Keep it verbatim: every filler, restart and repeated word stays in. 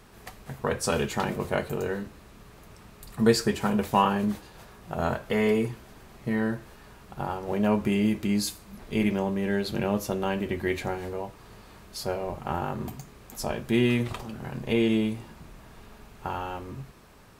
like right-sided triangle calculator. We're basically trying to find uh, A here. Um, we know B. B's eighty millimeters. We know it's a ninety degree triangle. So um, side B, around eighty. Um,